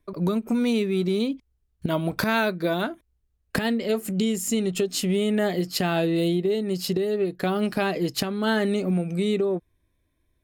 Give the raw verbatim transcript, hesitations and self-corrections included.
gw'enkumi ibiri na mukaaga kandi F D C nicho kibiina ekyabaire nikireebeka nka eky'amaani omu bwire obu.